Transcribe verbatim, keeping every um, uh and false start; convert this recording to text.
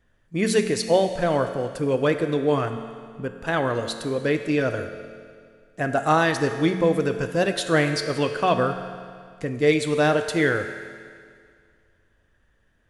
Music is all-powerful to awaken the one, but powerless to abate the other. And the eyes that weep over the pathetic strains of Lochaber can gaze without a tear.